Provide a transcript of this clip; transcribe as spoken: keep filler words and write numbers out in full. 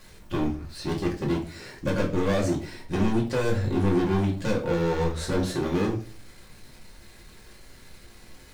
v tom světě, který Dakar provází. Vy mluvíte, vy mluvíte o svém synovi,